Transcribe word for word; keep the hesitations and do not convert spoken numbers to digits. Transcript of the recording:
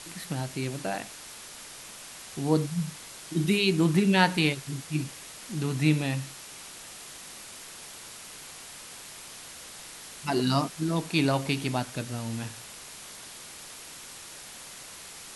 किस में आती है पता है? वो दूधी दूधी में आती है, दूधी। दूधी में। हाँ, लौ, लौकी लौकी की बात कर रहा हूँ मैं।